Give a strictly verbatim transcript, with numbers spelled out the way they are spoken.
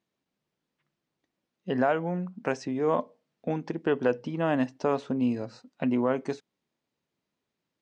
El álbum recibió un triple platino en Estados Unidos, al igual que su